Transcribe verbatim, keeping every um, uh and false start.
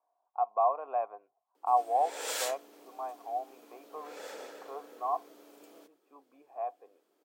About eleven, I walked back to my home in Maple Ridge because nothing seemed to be happening.